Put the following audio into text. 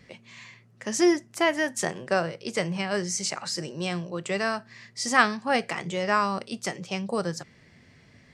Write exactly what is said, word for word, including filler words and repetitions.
可是在这整个一整天二十四小时里面，我觉得时常会感觉到一整天过得怎么